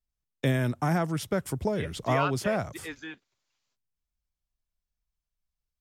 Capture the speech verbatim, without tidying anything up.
And I have respect for players. Deontay, I always have. Is it